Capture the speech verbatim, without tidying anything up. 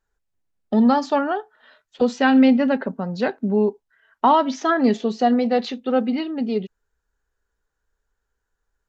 Ondan sonra sosyal medya da kapanacak. Bu Aa bir saniye, sosyal medya açık durabilir mi diye